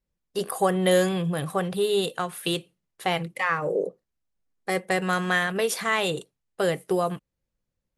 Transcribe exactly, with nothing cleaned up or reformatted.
อีกคนนึงเหมือนคนที่ออฟฟิศแฟนเก่าไปไปมามาไม่ใช่เปิดตัว